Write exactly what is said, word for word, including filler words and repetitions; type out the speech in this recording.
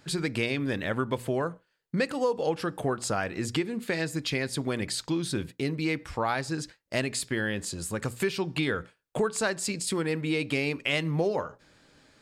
to the game than ever before, Michelob Ultra Courtside is giving fans the chance to win exclusive N B A prizes and experiences like official gear, courtside seats to an N B A game, and more.